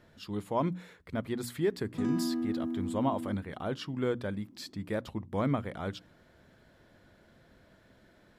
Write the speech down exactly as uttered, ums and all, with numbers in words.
Schulform. Knapp jedes vierte Kind geht ab dem Sommer auf eine Realschule. Da liegt die Gertrud Bäumer Realschule.